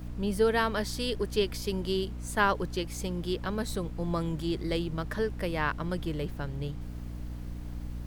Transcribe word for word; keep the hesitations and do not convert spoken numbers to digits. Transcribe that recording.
ꯃꯤꯖꯣꯔꯥꯝ ꯑꯁꯤ ꯎꯆꯦꯛꯁꯤꯡꯒꯤ, ꯁꯥ ꯎꯆꯦꯛꯁꯤꯡꯒꯤ ꯑꯃꯁꯨꯡ ꯎꯃꯪꯒꯤ ꯂꯩ ꯃꯈꯜ ꯀꯌꯥ ꯑꯃꯒꯤ ꯂꯩꯐꯝꯅꯤ꯫